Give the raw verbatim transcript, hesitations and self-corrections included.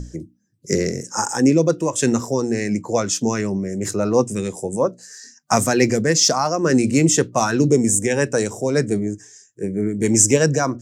אני לא בטוח שנכון לקרוא על שמו היום מכללות ורחובות, אבל לגבי שאר המנהיגים שפעלו במסגרת היכולת, ובמסגרת גם